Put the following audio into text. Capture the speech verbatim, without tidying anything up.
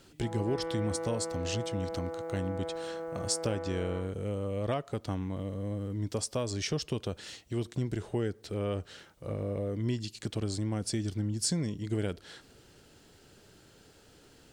приговор, что им осталось там жить, у них там какая-нибудь стадия э, рака, там э, метастазы, еще что-то. И вот к ним приходят э, э, медики, которые занимаются ядерной медициной, и говорят: